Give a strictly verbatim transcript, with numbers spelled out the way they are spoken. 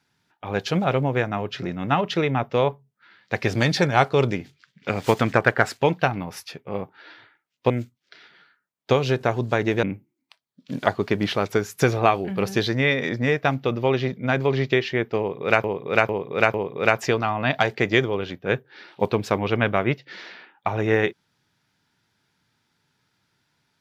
Ale čo ma Rómovia naučili? No naučili ma to, také zmenšené akordy, potom tá taká spontánnosť, potom to, že tá hudba ide viac, ako keby šla cez, cez hlavu. Mm-hmm. Proste, že nie, nie je tam to dôležité, najdôležitejšie je to ra, ra, ra, racionálne, aj keď je dôležité, o tom sa môžeme baviť, ale je